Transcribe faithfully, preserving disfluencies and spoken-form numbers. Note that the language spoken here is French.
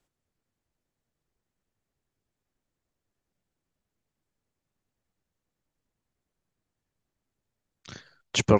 Tu parles